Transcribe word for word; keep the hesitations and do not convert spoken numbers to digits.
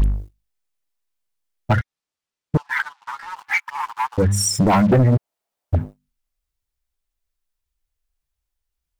بس ده عندنا هنا